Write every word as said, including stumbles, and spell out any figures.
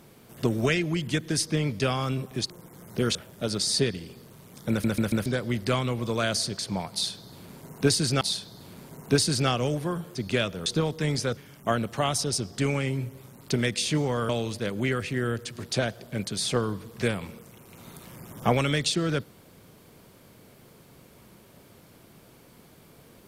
The way we get this thing done is there's as a city, and the, the, the, that we've done over the last six months. This is not, this is not over together. Still things that are in the process of doing to make sure that we are here to protect and to serve them. I want to make sure that